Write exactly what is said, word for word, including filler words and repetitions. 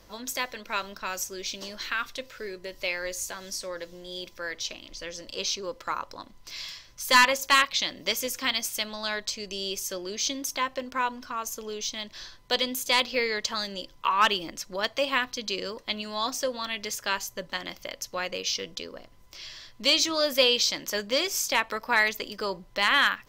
Problem, step, and problem, cause, solution, you have to prove that there is some sort of need for a change. There's an issue, a problem. Satisfaction. This is kind of similar to the solution step in problem, cause, solution, but instead here you're telling the audience what they have to do, and you also want to discuss the benefits, why they should do it. Visualization. So this step requires that you go back